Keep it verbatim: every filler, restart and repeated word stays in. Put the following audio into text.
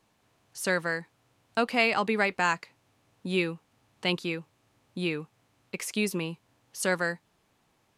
Server. Okay, I'll be right back. You. Thank you. You. Excuse me. Server.